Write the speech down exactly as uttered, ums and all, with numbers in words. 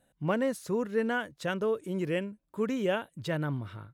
ᱢᱟᱱᱮ ᱥᱩᱨ ᱨᱮᱱᱟᱜ ᱪᱟᱸᱫᱚ ᱤᱧᱨᱮᱱ ᱠᱩᱲᱤᱭᱟᱜ ᱡᱟᱱᱟᱢ ᱢᱟᱦᱟ ᱾